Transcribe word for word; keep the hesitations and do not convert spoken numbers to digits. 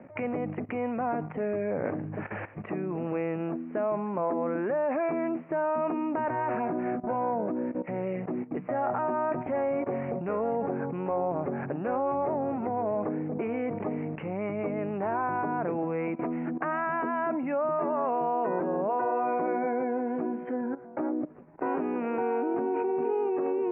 And it's again my turn to win some or learn some, but I won't hesitate no more, no more. It cannot wait. I'm yours.